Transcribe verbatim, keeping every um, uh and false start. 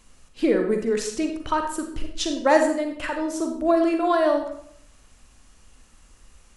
Here with your stink pots of pitch and resin and kettles of boiling oil.